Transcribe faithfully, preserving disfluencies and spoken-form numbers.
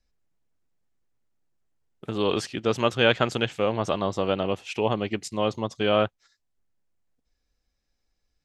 Also es gibt, das Material kannst du nicht für irgendwas anderes verwenden, aber für Strohhalme gibt es neues Material.